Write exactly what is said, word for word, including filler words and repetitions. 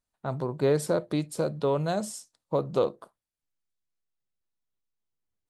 Hamburguesa, pizza, donas, hot dog.